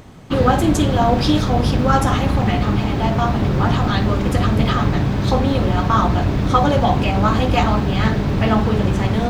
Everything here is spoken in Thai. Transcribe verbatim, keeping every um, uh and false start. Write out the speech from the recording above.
หรือว่าจริงๆแล้วพี่เขาคิดว่าจะให้คนไหนทำแทนได้บ้างหมายถึงว่าทำงานบทที่จะทำได้ทำน่ะเขามีอยู่แล้วเปล่าแบบเขาก็เลยบอกแกว่าให้แกเอาอันเนี้ยไปลองคุยกับดีไซเนอร์